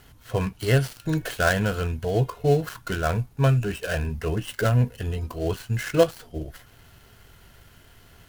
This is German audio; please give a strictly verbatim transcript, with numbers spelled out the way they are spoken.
Vom ersten kleineren Burghof gelangt man durch einen Durchgang in den großen Schlosshof.